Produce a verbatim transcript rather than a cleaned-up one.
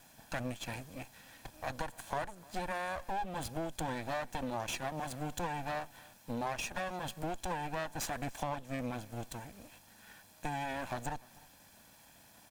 करनी चाहिए। अगर फ़र्द जरा वो मजबूत होएगा तो माशरा मजबूत होएगा, माशरा मजबूत होएगा तो साड़ी फौज भी मजबूत होएगी। तो हज़रत